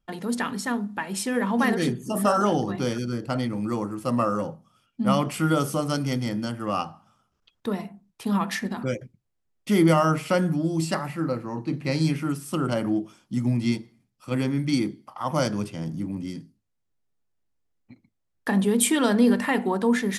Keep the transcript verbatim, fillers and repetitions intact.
里头长得像白心儿，然后外头是对对，三瓣紫色的，肉，对。对对对，它那种肉是三瓣肉，然后嗯，吃着酸酸甜甜的，是吧？对，挺好吃的。对，这边儿山竹下市的时候最便宜是四十泰铢一公斤，合人民币八块多钱一公斤。感觉去了那个泰国都是